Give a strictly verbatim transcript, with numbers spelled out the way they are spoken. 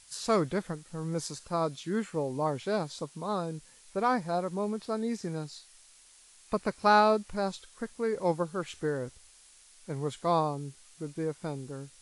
so different from Missus Todd's usual largesse of mind that I had a moment's uneasiness. But the cloud passed quickly over her spirit, and was gone with the offender.